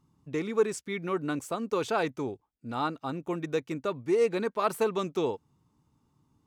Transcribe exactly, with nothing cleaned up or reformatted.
Delivery speed ನೋಡ್ ನಂಗ್ ಸಂತೋಷ ಆಯ್ತು. ನಾನ್ ಅನ್ಕೊಂಡಿದ್ದಕ್ಕಿಂತ ಬೇಗನೆ ಪಾರ್ಸೆಲ್ ಬಂತು!